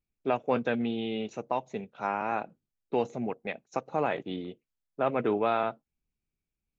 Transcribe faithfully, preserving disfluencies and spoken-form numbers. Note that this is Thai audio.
เราควรจะมีสต็อกสินค้าตัวสมุดเนี่ยสักเท่าไหร่ดีแล้วมาดูว่า